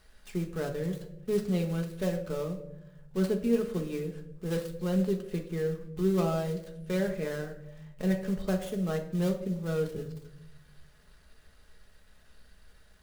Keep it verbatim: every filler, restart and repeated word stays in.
Three Brothers, whose name was Ferko, was a beautiful youth with a splendid figure, blue eyes, fair hair, and a complexion like milk and roses.